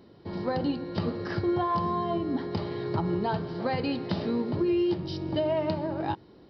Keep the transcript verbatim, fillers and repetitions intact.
Ready to climb, I'm not ready to reach there.